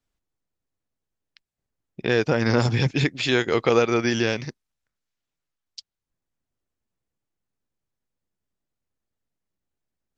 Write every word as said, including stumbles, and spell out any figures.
Evet aynen abi yapacak bir şey yok. O kadar da değil yani.